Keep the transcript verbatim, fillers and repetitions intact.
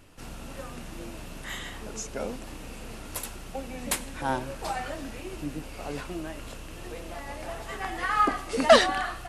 Let's go. Ha? Hindi ko alam na eh.